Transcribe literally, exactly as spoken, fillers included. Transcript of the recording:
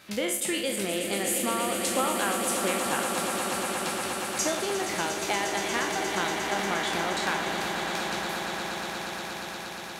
This treat is made in a small twelve ounce clear cup. Tilting the cup, add a half a pump of marshmallow chocolate.